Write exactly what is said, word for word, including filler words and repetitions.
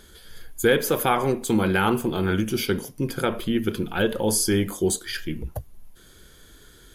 Selbsterfahrung zum Erlernen von analytischer Gruppentherapie wird in Alt-Aussee großgeschrieben.